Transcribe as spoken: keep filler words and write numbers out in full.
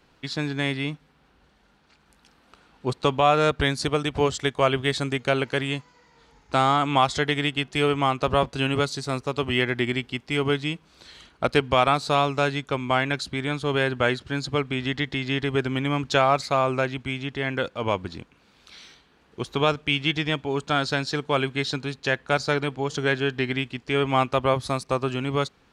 Questions ਨੇ ਜੀ। ਉਸ ਤੋਂ ਬਾਅਦ ਪ੍ਰਿੰਸੀਪਲ ਦੀ ਪੋਸਟ ਲਈ ਕੁਆਲੀਫਿਕੇਸ਼ਨ ਦੀ ਗੱਲ ਕਰੀਏ ਤਾਂ ਮਾਸਟਰ ਡਿਗਰੀ ਕੀਤੀ ਹੋਵੇ, ਮਾਨਤਾ ਪ੍ਰਾਪਤ ਯੂਨੀਵਰਸਿਟੀ ਸੰਸਥਾ ਤੋਂ ਬੀ ਐਡ ਡਿਗਰੀ ਕੀਤੀ ਹੋਵੇ ਜੀ, ਅਤੇ ਬਾਰਾਂ ਸਾਲ ਦਾ ਜੀ ਕੰਬਾਈਨਡ ਐਕਸਪੀਰੀਅੰਸ ਹੋਵੇ as vice principal P G T T G T with minimum ਚਾਰ ਸਾਲ ਦਾ ਜੀ ਪੀ ਜੀ ਟੀ ਐਂਡ ਅਬਵ ਜੀ। ਉਸ ਤੋਂ ਬਾਅਦ ਪੀ ਜੀ ਟੀ ਦੀਆਂ ਪੋਸਟਾਂ ਐਸੈਂਸ਼ੀਅਲ ਕੁਆਲੀਫਿਕੇਸ਼ਨ ਤੁਸੀਂ ਚੈੱਕ ਕਰ ਸਕਦੇ ਹੋ। ਪੋਸਟ ਗ੍ਰੈਜੂਏਟ ਡਿਗਰੀ ਕੀਤੀ ਹੋਵੇ, ਮਾਨਤਾ ਪ੍ਰਾਪਤ ਸੰਸਥਾ ਤੋਂ ਯੂਨੀਵਰਸਿਟੀ